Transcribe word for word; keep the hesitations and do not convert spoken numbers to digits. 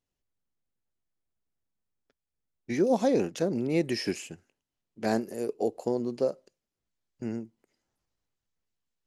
Yo, hayır canım, niye düşürsün? Ben e, o konuda da. Hı,